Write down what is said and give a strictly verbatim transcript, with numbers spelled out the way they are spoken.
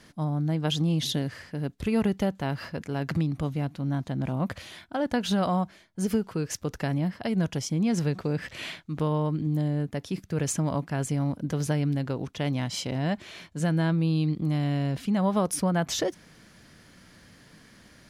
o najważniejszych priorytetach dla gmin powiatu na ten rok, ale także o zwykłych spotkaniach, a jednocześnie niezwykłych, bo takich, które są okazją do wzajemnego uczenia się. Za nami finałowa odsłona trzecia.